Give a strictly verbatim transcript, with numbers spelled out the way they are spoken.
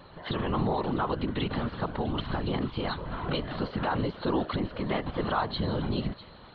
Crvenom moru navodi britanska pomorska agencija. petsto sedamnaest ukrajinske dece vraćeno od njih.